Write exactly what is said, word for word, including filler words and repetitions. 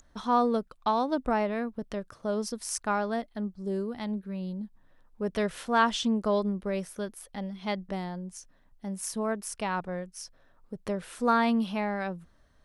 The hall looked all the brighter with their clothes of scarlet and blue and green, with their flashing golden bracelets and headbands and sword scabbards, with their flying hair of